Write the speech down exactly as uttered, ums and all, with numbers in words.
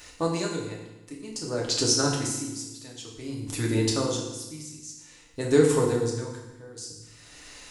On the other hand, the intellect does not receive substantial being through the intelligent species, and therefore there is no comparison.